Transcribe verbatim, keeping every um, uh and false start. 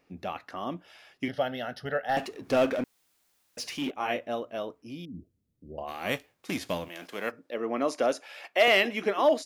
dot com. You can find me on Twitter at Doug, T I L L E Y. Please follow me on Twitter. Everyone else does. And you can also